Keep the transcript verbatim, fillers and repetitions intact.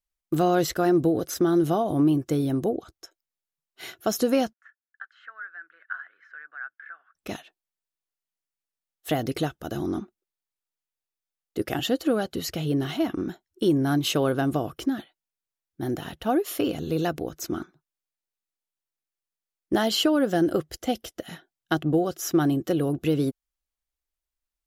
Var ska en båtsman vara om inte i en båt? Fast du vet att Tjorven blir arg så det bara brakar. Freddy klappade honom. Du kanske tror att du ska hinna hem innan Tjorven vaknar. Men där tar du fel, lilla båtsman. När Tjorven upptäckte att båtsman inte låg bredvid